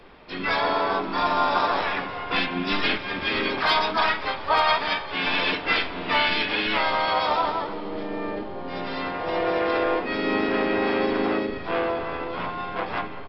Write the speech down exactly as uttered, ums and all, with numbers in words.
No more when you listen to how much of quality Britain radio.